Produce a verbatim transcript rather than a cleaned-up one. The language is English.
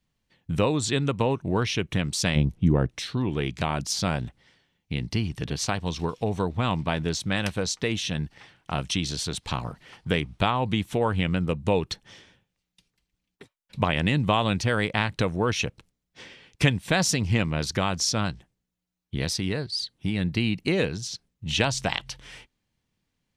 Those in the boat worshipped him, saying, "You are truly God's Son." Indeed, the disciples were overwhelmed by this manifestation of Jesus' power. They bow before him in the boat by an involuntary act of worship, confessing him as God's Son. Yes, he is. He indeed is just that.